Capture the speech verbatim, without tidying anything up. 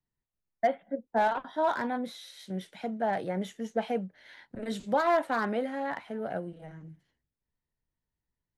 بس بصراحة انا مش مش بحب، يعني مش مش بحب، مش بعرف اعملها حلوة قوي يعني.